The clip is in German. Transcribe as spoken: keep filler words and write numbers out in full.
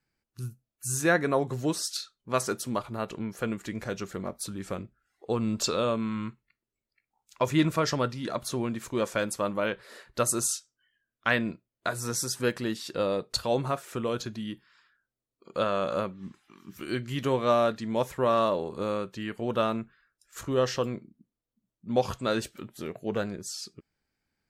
sehr genau gewusst, was er zu machen hat, um einen vernünftigen Kaiju-Film abzuliefern. Und ähm, auf jeden Fall schon mal die abzuholen, die früher Fans waren, weil das ist ein, also das ist wirklich äh, traumhaft für Leute, die äh, äh, Ghidorah, die Mothra, äh, die Rodan früher schon mochten. Also ich, Rodan ist